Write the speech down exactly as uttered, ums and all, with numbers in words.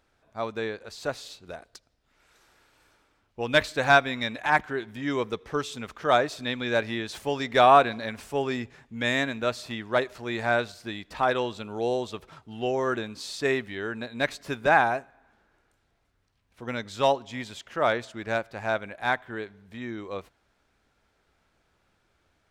How would they assess that? Well, next to having an accurate view of the person of Christ, namely that he is fully God and, and fully man, and thus he rightfully has the titles and roles of Lord and Savior. N- next to that, if we're going to exalt Jesus Christ, we'd have to have an accurate view of